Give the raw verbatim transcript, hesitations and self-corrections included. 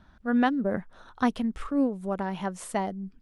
Remember, I can prove what I have said.